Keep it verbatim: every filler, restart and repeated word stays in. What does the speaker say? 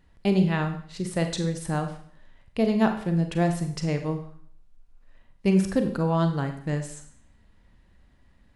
Anyhow, she said to herself, getting up from the dressing table, things couldn't go on like this.